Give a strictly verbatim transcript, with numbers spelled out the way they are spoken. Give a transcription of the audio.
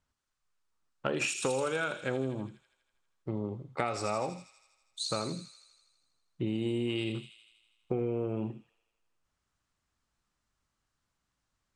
A história é um, um casal, sabe? E um,